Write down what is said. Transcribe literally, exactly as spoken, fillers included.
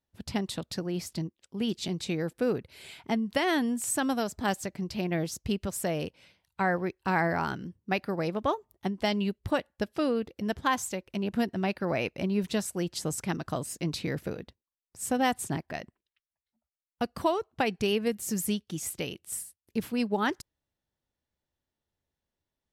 potential to leach, in, leach into your food. And then some of those plastic containers, people say, are are um, microwavable. And then you put the food in the plastic and you put it in the microwave and you've just leached those chemicals into your food. So that's not good. A quote by David Suzuki states, if we want